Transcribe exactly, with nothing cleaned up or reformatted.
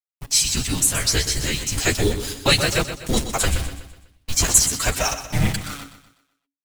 七九九四二三现在已经开通，欢迎大家拨打赞助，以加自己的看法。